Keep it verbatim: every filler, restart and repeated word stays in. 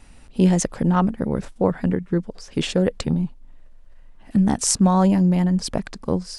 He has a chronometer worth four hundred rubles. He showed it to me. And that small young man in spectacles,